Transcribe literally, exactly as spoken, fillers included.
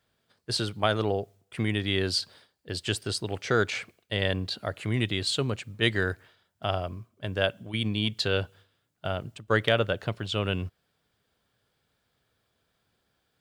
This is my little community is is just this little church, and our community is so much bigger, um, and that we need to um, to break out of that comfort zone and